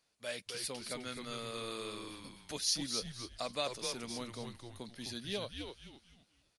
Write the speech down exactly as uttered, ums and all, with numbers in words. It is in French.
bah, qui bah, sont qui quand sont même, quand même euh, possibles à battre, c'est le moins qu'on, qu'on puisse dire.